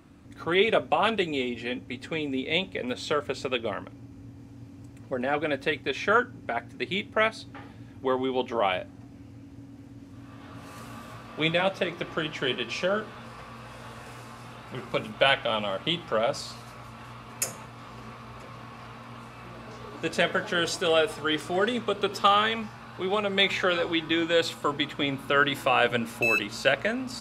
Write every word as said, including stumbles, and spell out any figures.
create a bonding agent between the ink and the surface of the garment. We're now going to take this shirt back to the heat press where we will dry it. We now take the pre-treated shirt, we put it back on our heat press. The temperature is still at three forty, but the time, we want to make sure that we do this for between thirty-five and forty seconds.